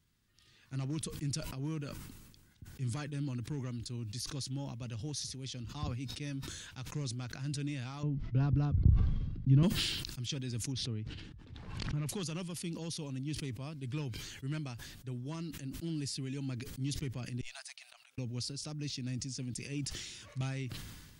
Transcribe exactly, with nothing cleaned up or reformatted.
And I will to inter I will uh, invite them on the program to discuss more about the whole situation, how he came across Mark Anthony, how blah blah, you know. I'm sure there's a full story. And of course, another thing also on the newspaper, the Globe. Remember, the one and only Sierra Leone newspaper in the United Kingdom, the Globe, was established in nineteen seventy-eight by